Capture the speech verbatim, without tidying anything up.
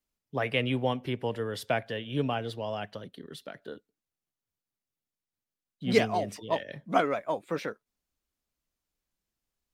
like, and you want people to respect it, you might as well act like you respect it. You yeah, oh, oh, right, right. Oh, for sure.